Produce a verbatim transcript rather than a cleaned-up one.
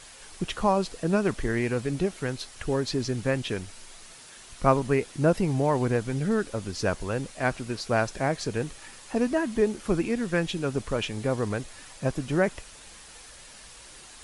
which caused another period of indifference towards his invention. Probably nothing more would have been heard of the Zeppelin after this last accident had it not been for the intervention of the Prussian government at the direct